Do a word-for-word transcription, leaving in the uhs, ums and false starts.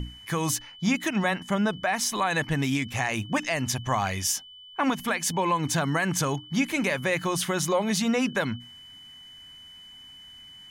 You can rent from the best lineup in the U K with Enterprise. And with flexible long-term rental, you can get vehicles for as long as you need them.